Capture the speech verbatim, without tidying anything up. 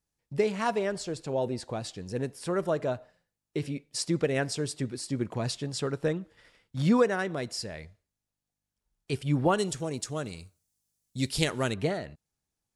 They have answers to all these questions. And it's sort of like a, if you, stupid answer, stupid, stupid question sort of thing. You and I might say, if you won in twenty twenty, you can't run again.